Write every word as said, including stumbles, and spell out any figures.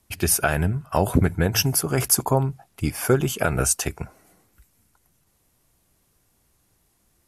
hilft es einem, auch mit Menschen zurechtzukommen, die völlig anders ticken.